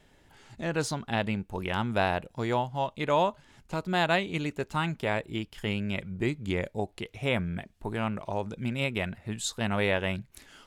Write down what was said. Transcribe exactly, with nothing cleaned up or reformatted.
är det som är din programvärd, och jag har idag tagit med dig i lite tankar i kring bygge och hem på grund av min egen husrenovering.